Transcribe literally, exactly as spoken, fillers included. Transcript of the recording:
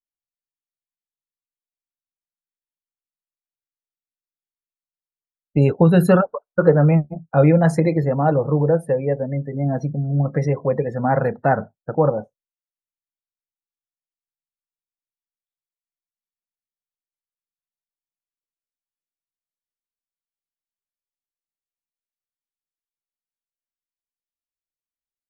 Sí, justo ese recuerdo que también había una serie que se llamaba Los Rugrats, y había también tenían así como una especie de juguete que se llamaba Reptar, ¿te acuerdas?